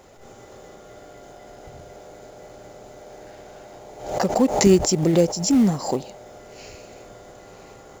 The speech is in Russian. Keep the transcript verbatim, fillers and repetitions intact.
какой ты эти блядь иди нахуй